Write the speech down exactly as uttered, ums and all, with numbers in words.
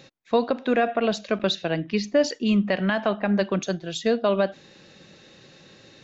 Fou capturat per les tropes franquistes i internat al camp de concentració d'Albatàrrec.